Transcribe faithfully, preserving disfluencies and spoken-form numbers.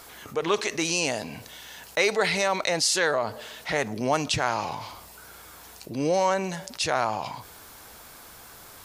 But look at the end. Abraham and Sarah had one child. One child.